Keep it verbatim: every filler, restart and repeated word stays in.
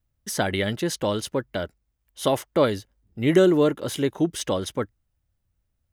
साडयांचे stalls पडटात, soft toys, needle work असले खूब स्टॉल्स पड